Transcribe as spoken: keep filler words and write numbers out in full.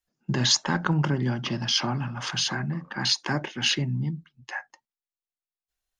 Destaca un rellotge de sol a la façana que ha estat recentment pintat.